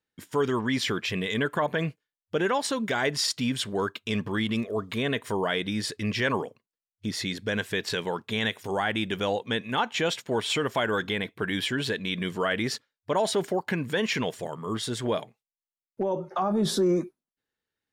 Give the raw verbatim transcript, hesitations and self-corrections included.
further research into intercropping, but it also guides Steve's work in breeding organic varieties in general. He sees benefits of organic variety development not just for certified organic producers that need new varieties, but also for conventional farmers as well. Well, obviously,